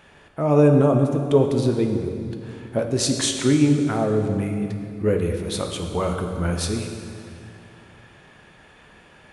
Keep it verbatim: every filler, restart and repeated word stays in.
Are there none of the daughters of England, at this extreme hour of need, ready for such a work of mercy?